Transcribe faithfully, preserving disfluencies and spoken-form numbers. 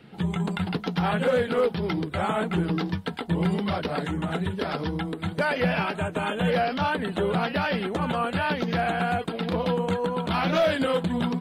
Àdó ìlókù dágbé o, òun bàtà ìmàníjà o. Lẹ́yẹ àtàtà lẹ́yẹ má nìjọ ajá yìí wọ́n mọ lẹ́yìn ẹkùn o. Àdó ìlókù